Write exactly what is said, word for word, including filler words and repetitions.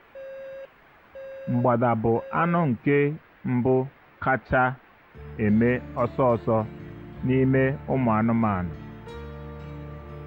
Mgbada bụ anụ nke mbụ kacha eme ọsọ ọsọ n'ime ụmụ anụmanụ.